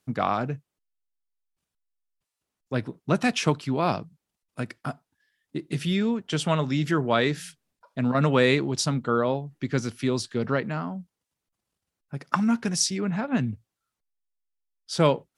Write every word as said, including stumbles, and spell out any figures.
God, like, let that choke you up. Like, uh, if you just want to leave your wife and run away with some girl because it feels good right now, like, I'm not going to see you in heaven. So